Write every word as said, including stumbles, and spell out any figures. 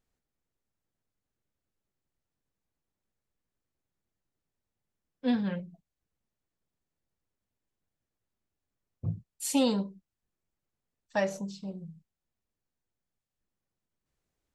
Uhum. Sim, faz sentido.